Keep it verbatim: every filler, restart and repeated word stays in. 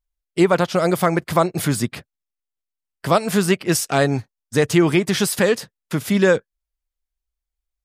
Ewald hat schon angefangen mit Quantenphysik. Quantenphysik ist ein sehr theoretisches Feld. Für viele